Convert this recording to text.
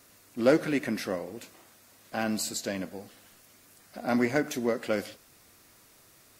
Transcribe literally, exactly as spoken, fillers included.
locally controlled and sustainable, and we hope to work closely